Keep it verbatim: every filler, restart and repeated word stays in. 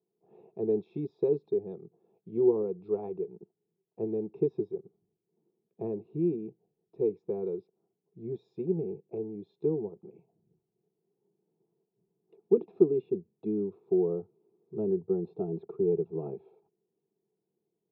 And then she says to him, "You are a dragon," and then kisses him. And he takes that as, "You see me and you still want me." What did Felicia do for Leonard Bernstein's creative life?